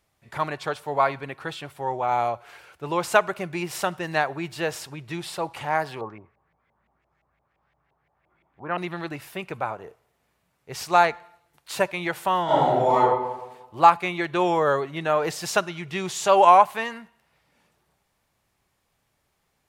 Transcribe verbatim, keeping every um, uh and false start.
You're coming to church for a while, you've been a Christian for a while. The Lord's Supper can be something that we just, we do so casually. We don't even really think about it. It's like checking your phone or locking your door. You know, it's just something you do so often